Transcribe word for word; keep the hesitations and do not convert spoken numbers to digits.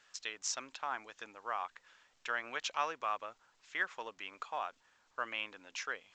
stayed some time within the rock, during which Ali Baba, fearful of being caught, remained in the tree.